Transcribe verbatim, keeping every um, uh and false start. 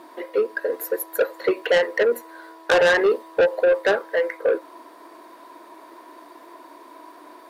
The city consists of three cantons: Arani, Okota, and Kol.